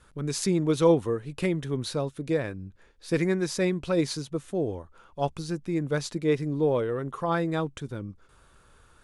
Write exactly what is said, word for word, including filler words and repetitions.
When the scene was over, he came to himself again, sitting in the same place as before, opposite the investigating lawyer, and crying out to them,